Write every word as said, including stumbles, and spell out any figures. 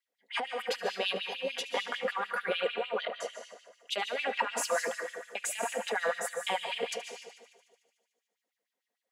Head over to the main page and click on Create Wallet. Generate a password, accept the terms, and hit